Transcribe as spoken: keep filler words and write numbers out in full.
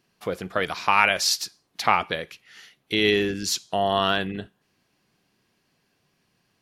with, and probably the hottest topic, is on